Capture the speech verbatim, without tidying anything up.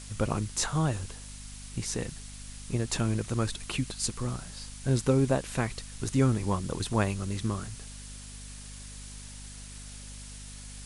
"But I'm tired," he said, in a tone of the most acute surprise, as though that fact was the only one that was weighing on his mind.